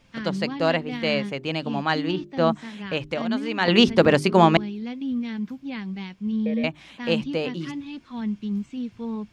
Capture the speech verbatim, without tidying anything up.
otros sectores, viste, se tiene como mal visto, este, o no sé si mal visto, pero sí como... Me... este, y